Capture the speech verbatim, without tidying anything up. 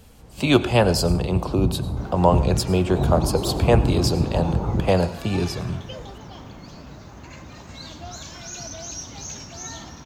Theopanism includes among its major concepts pantheism and pantheism.